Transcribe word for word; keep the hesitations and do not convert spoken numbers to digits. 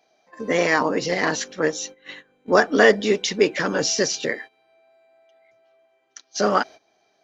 they always asked was, what led you to become a sister? So